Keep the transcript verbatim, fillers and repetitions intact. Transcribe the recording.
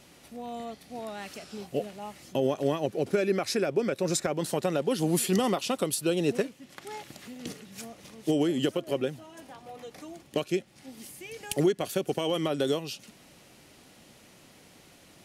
trois à quatre mille dollars. On, on, on, on peut aller marcher là-bas, mettons jusqu'à la bonne fontaine là-bas. Je vais vous filmer en marchant comme si de rien n'était. Oui, c'est quoi? Je, je vais, je vais oh, oui, il n'y a pas de problème. Dans mon auto. OK. Pour ici, là. Oui, parfait, pour ne pas avoir mal de gorge.